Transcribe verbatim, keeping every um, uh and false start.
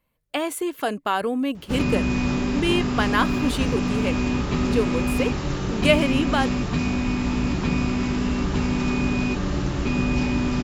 ایسے فن پاروں میں گھر کر بے پناہ خوشی ہوتی ہے جو مجھ سے گہری بات